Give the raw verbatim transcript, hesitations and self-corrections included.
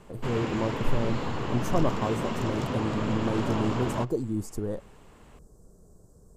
here with the microphone. I'm trying my hardest not to make any major movements. I'll get used to it.